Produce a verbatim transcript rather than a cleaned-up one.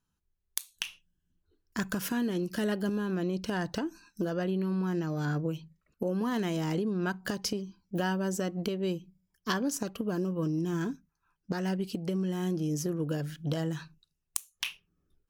Akafaananyi kalaga maama ne taata nga balina omwana waabwe. Omwana y'ali mu makkati g'abazadde be. Abasatu bano bonna balabikidde mu langi nzirugavu ddala.